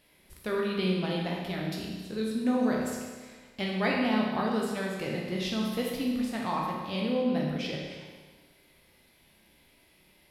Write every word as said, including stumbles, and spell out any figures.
thirty-day money-back guarantee, so there's no risk. And right now, our listeners get an additional fifteen percent off an annual membership